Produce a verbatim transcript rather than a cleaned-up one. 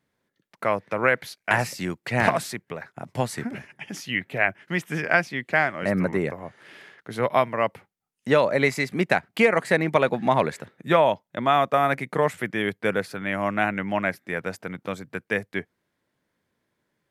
kautta reps as, as you can. Possible. Uh, possible. As you can. Mistä se as you can olisi en tullut mä tiedä. Tuohon? Kun se on AMRAP. Joo, eli siis mitä? Kierroksia niin paljon kuin mahdollista. Joo, ja mä otan ainakin CrossFitin yhteydessä, niin olen nähnyt monesti, ja tästä nyt on sitten tehty